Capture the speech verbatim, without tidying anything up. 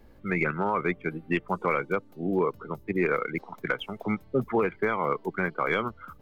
mais également avec des, des pointeurs laser pour euh, présenter les, les constellations, comme on pourrait le faire euh, au planétarium,